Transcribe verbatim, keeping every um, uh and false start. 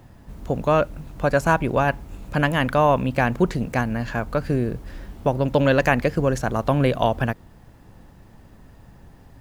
ผมก็พอจะทราบอยู่ว่าพนักงานก็มีการพูดถึงกันนะครับก็คือบอกตรงๆเลยละกันก็คือบริษัทเราต้องเลย์ออฟพนัก